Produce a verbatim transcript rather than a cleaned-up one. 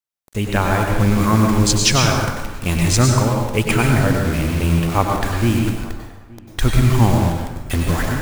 They died when Muhammad was a child, and his uncle, a kind-hearted man named Abu Talib, took him home and brought him